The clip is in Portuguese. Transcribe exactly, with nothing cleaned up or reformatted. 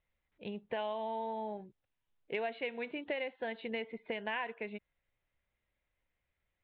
Então, eu achei muito interessante nesse cenário que a gente